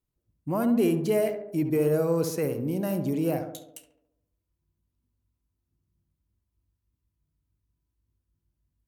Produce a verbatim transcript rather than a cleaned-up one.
Monday jẹ́ ìbẹ̀rẹ̀ ọ̀sẹ̀ ní Nàìjíríà.